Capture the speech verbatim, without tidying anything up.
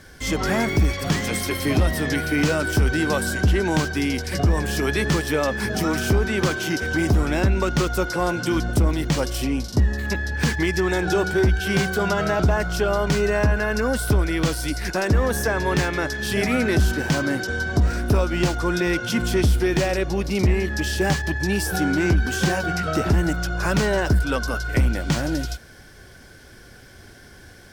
چه پرده کجاست رفیقاتو بی خیال شدی واسه کی مردی گم شدی کجا جور شدی با کی میدونن با دوتا کام دود تو میپاچی میدونن دو پیکی تو من نه بچه ها میرن هنوز تو نیواسی هنوز سمونم شیرین عشق همه تا بیام کل اکیب چشم به دره بودی میل به شب بود نیستی میل به شب دهن تو همه اخلاقات عین منه